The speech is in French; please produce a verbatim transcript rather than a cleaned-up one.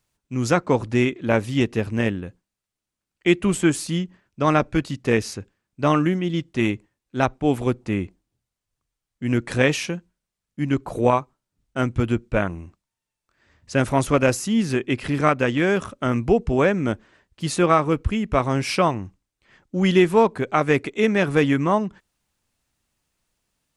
nous accorder la vie éternelle. Et tout ceci dans la petitesse, dans l'humilité, la pauvreté. Une crèche, une croix, un peu de pain. Saint François d'Assise écrira d'ailleurs un beau poème qui sera repris par un chant, où il évoque avec émerveillement